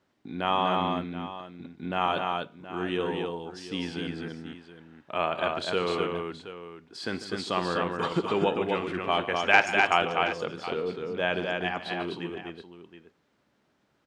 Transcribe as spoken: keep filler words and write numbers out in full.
non, non not, not real, real season, season uh, uh, episode, episode since, since the summer, summer of the What Would Jones Do podcast. That's, that's the title of this episode. episode. That is that absolutely, absolutely the